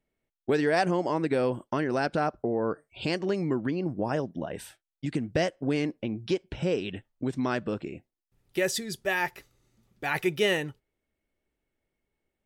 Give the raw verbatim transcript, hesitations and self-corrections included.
Whether you're at home, on the go, on your laptop, or handling marine wildlife, you can bet, win, and get paid with MyBookie. Guess who's back? Back again.